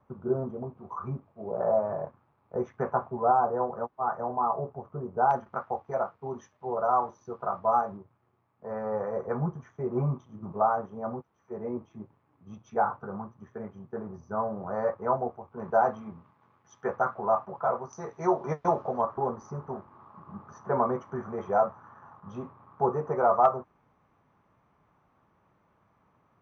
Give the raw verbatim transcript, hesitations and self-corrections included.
muito grande, é muito rico, é, é espetacular, é, é, uma, é uma oportunidade para qualquer ator explorar o seu trabalho. É, é muito diferente de dublagem, é muito diferente de teatro, é muito diferente de televisão, é, é uma oportunidade espetacular. Pô, cara, você, eu, eu como ator me sinto extremamente privilegiado de poder ter gravado